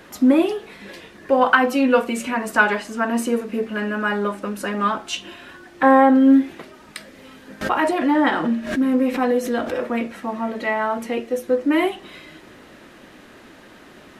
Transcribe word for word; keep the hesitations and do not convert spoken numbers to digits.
to me. But I do love these kind of style dresses. When I see other people in them, I love them so much. Um, but I don't know. Maybe if I lose a little bit of weight before holiday, I'll take this with me.